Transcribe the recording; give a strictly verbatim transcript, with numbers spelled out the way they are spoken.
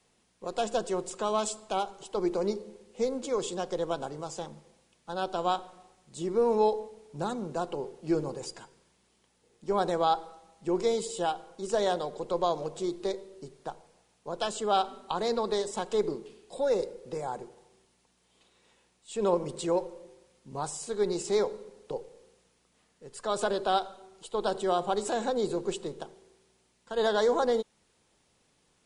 私たちを使わした人々に返事をしなければなりません。あなたは自分を何だというのですか。ヨハネは預言者イザヤの言葉を用いて言った。私は荒れ野で叫ぶ声である。主の道をまっすぐにせよと使わされた人たちはファリサイ派に属していた。彼らがヨハネに